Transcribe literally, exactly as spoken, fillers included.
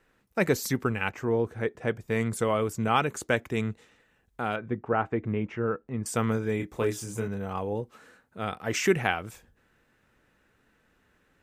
like a supernatural type of thing. So I was not expecting uh, the graphic nature in some of the places in the novel. Uh, I should have.